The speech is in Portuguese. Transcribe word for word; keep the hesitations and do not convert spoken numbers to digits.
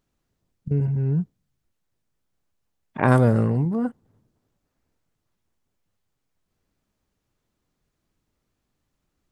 Uhum. Caramba.